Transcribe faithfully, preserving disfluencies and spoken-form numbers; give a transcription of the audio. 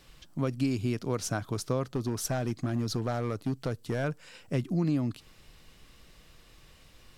vagy gé hét országhoz tartozó szállítmányozó vállalat juttatja el egy unión